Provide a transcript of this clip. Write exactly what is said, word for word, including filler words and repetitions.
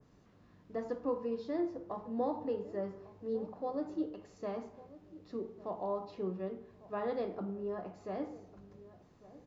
does the provisions of more places mean quality access to for all children rather than a mere access